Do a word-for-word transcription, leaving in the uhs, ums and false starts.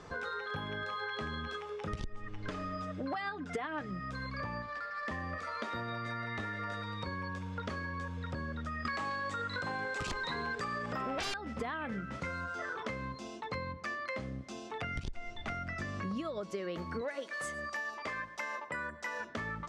Well done! Well done! You're doing great!